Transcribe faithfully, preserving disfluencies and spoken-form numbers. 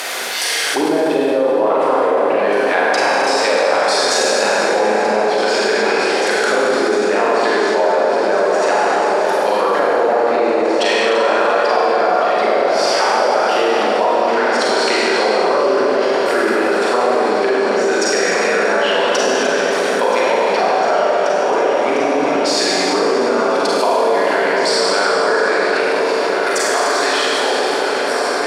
We mentioned a lot of revenue at tax sale taxes and that the only time specifically to come to the downstairs bar and the downstairs tap over a couple more meetings. Jacob and I talked about Jacob how a kid in Palm tries to escape his older brother, creating a thriving business that's getting international attention. But we only talk about what we want to see really enough to follow your dreams no matter where they lead. It's a conversation.